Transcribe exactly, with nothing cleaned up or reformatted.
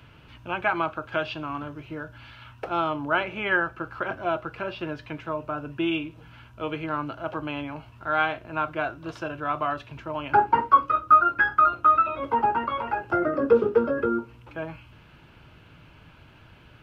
And I got my percussion on over here. Um, right here, perc uh, percussion is controlled by the B over here on the upper manual. All right, and I've got this set of drawbars controlling it. Okay.